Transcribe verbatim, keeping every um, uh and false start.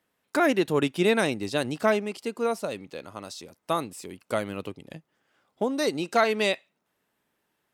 っかいで取りきれないんでじゃあにかいめ来てくださいみたいな話やったんですよ、いっかいめの時ね。ほんでにかいめ